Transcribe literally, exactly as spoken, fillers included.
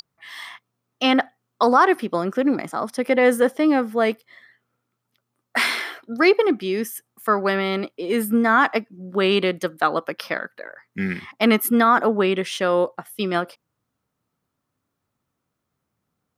And a lot of people, including myself, took it as a thing of like, rape and abuse for women is not a way to develop a character. Mm. And it's not a way to show a female character.